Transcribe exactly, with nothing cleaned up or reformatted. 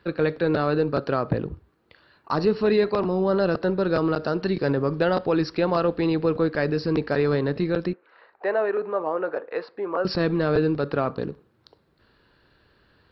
કલેક્ટરને આવેદનપત્ર આપેલું. આજે ફરી એકવાર મહુવાના રતનપર ગામના તાંત્રિક અને બગદાણા પોલીસ કેમ આરોપીની ઉપર કોઈ કાયદેસરની કાર્યવાહી નથી કરતી તેના વિરુદ્ધમાં ભાવનગર એસપી મલ સાહેબને આવેદનપત્ર આપેલું.